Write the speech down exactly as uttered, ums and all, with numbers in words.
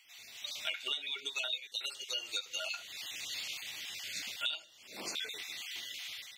अठरा निवडणुका आल्या की त्याला मतदान करता